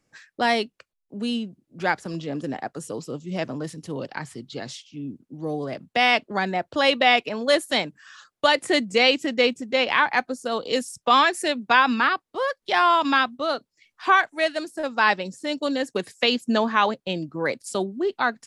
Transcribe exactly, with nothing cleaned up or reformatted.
like we dropped some gems in the episode. So if you haven't listened to it, I suggest you roll it back, run that playback and listen. But today, today, today, our episode is sponsored by my book, y'all, my book, Heart Rhythm: Surviving Singleness with Faith, Know-How, and Grit. So we are